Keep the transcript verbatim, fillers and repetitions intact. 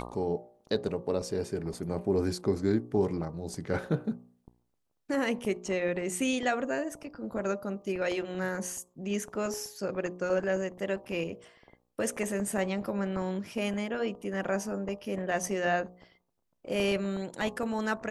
chico hetero, por así decirlo, sino a puros discos gay por la música. Ay, qué chévere. Sí, la verdad es que concuerdo contigo. Hay unos discos, sobre todo las de hetero, que pues que se ensañan como en un género y tiene razón de que en la ciudad em, hay como una